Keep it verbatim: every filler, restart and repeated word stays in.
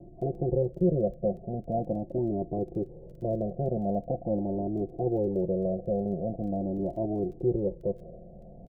Alexandrian kirjasto niitä aikanaan kunnia paitsi maailman suurimmalla kokoelmallaan myös avoimuudellaan. Se oli ensimmäinen ja avoin kirjasto